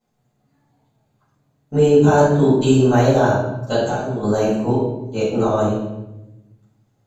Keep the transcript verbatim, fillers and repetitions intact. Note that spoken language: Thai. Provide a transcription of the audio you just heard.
มีความสุขดีไหมล่ะ จะตั้งอยู่ในคุก เด็กน้อย